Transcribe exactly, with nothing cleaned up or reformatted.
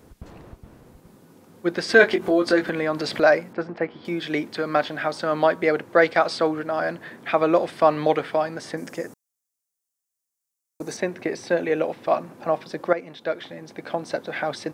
With the circuit boards openly on display, it doesn't take a huge leap to imagine how someone might be able to break out soldering iron and have a lot of fun modifying the synth kit. The synth kit is certainly a lot of fun and offers a great introduction into the concept of how synth